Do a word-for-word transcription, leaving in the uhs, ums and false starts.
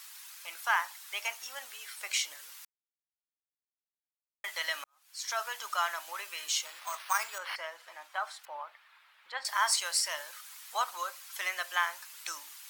In fact, they can even be fictional. Dilemma, struggle to garner motivation, or find yourself in a tough spot, just ask yourself, what would fill in the blank do?